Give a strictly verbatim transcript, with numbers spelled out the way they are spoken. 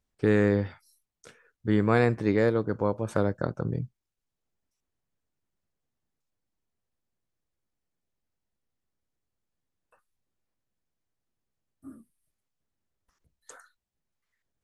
que vivimos en la intriga de lo que pueda pasar acá también.